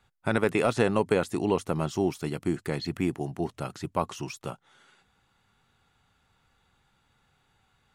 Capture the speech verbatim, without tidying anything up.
Hän veti aseen nopeasti ulos tämän suusta ja pyyhkäisi piipun puhtaaksi paksusta,